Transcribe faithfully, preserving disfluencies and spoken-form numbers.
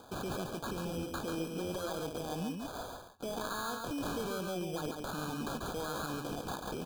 If this opportunity to reload again, there are considerable wait times for a home delivery.